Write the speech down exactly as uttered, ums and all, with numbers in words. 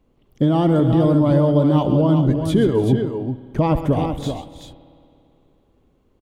In honor of Dylan Raiola, not one but two cough drops.